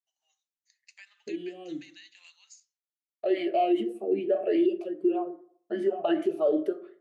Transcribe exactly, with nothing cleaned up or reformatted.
E aí, aí, aí eu falei, dá pra ir tranquilo, fazer um bate e volta.